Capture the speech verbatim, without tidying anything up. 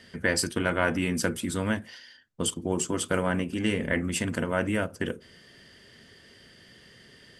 पैसे तो लगा दिए इन सब चीज़ों में, उसको कोर्स वोर्स करवाने के लिए एडमिशन करवा दिया, फिर